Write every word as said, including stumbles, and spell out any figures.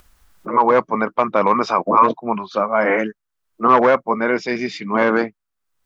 No me voy a poner pantalones aguados como los usaba él. No me voy a poner el seis diecinueve.